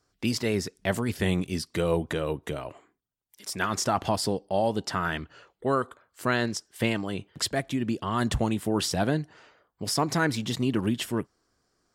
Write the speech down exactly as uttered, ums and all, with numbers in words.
These days, everything is go, go, go. It's nonstop hustle all the time. Work, friends, family expect you to be on twenty-four seven. Well, sometimes you just need to reach for